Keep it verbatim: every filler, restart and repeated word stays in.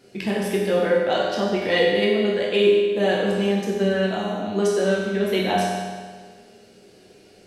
we kind of skipped over about Chelsea Gray being one of the eight that was named to the um, list of U S A basketball